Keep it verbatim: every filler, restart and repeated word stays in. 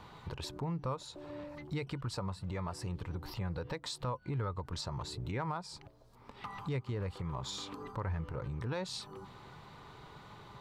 tres puntos, y aquí pulsamos idiomas e introducción de texto y luego pulsamos idiomas y aquí elegimos, por ejemplo, inglés.